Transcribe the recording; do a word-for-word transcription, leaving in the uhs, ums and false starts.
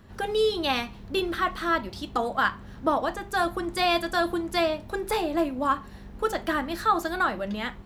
ก็นี่ไงดินพาดพาดอยู่ที่โต๊ะอะบอกว่าจะเจอคุณเจจะเจอคุณเจคุณเจอะไรวะผู้จัดการไม่เข้าซะหน่อยวันเนี้ย